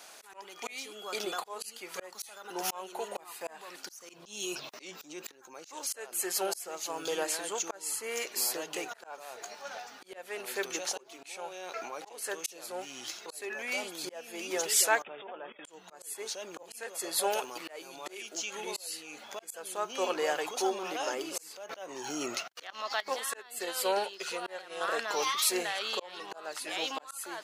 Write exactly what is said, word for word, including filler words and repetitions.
Puis une grosse cuvette, nous manquons quoi faire. Pour cette saison ça va, mais la saison passée c'était grave. Il y avait une faible production. Pour cette saison, celui qui avait eu un sac pour la saison passée, pour cette saison il a eu deux ou plus, que ce soit pour les haricots ou les maïs. Pour cette saison, je n'ai rien récolté comme dans la saison passée.